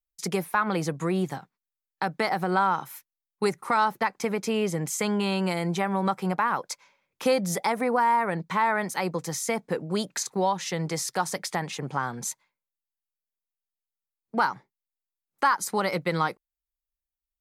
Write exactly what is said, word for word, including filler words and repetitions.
to give families a breather, a bit of a laugh, with craft activities and singing and general mucking about. Kids everywhere and parents able to sip at weak squash and discuss extension plans. Well, that's what it had been like.